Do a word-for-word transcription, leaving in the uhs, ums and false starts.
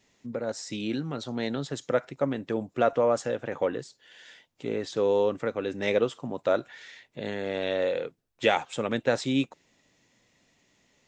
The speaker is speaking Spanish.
Brasil, más o menos, es prácticamente un plato a base de frijoles, que son frijoles negros como tal. Eh, ya, solamente así